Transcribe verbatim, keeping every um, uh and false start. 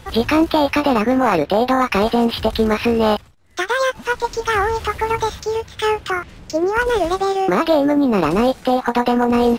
時間経過でラグもある程度は改善してきますね。ただやっぱ敵が多いところでスキル使うと、気にはなるレベル。まあゲームにならないっていうほどでもないん